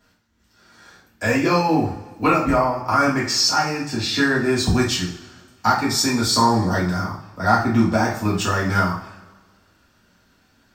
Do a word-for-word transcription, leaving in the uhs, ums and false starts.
Hey, yo, what up, y'all? I am excited to share this with you. I can sing a song right now. Like, I can do backflips right now.